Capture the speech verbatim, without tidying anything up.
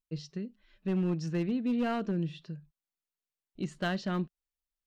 ve mucizevi bir yağa dönüştü. İster şampuan